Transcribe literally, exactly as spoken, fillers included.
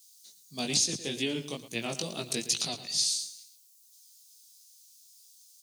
Maryse perdió el campeonato ante James.